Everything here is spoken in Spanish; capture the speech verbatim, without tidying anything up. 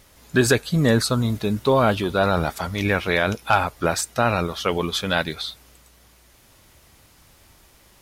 Desde aquí Nelson intentó ayudar a la familia real a aplastar a los revolucionarios.